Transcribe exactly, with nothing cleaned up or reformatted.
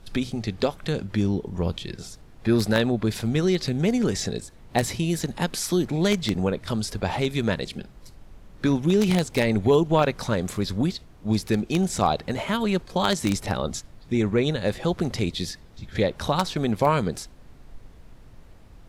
speaking to Doctor Bill Rogers. Bill's name will be familiar to many listeners, as he is an absolute legend when it comes to behaviour management. Bill really has gained worldwide acclaim for his wit, wisdom, insight, and how he applies these talents to the arena of helping teachers to create classroom environments